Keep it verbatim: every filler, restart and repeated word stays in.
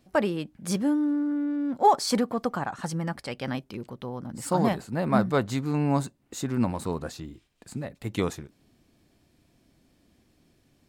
やっぱり自分を知ることから始めなくちゃいけないっていうことなんですかね。そうですね、まあ、やっぱり自分を知るのもそうだしですね、敵を知る